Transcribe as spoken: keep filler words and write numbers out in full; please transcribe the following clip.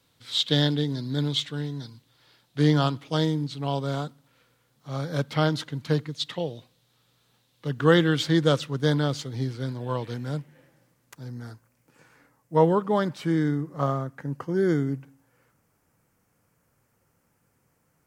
standing and ministering and being on planes and all that, uh, at times can take its toll. But greater is He that's within us than He's in the world. Amen? Amen. Well, we're going to uh, conclude